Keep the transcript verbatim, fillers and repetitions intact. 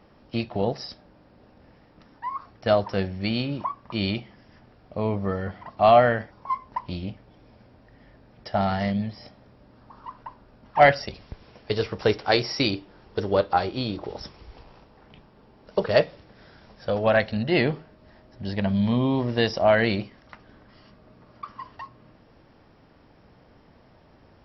equals delta V E over R E times R C. I just replaced I C with what I E equals. Okay, so what I can do, I'm just going to move this R E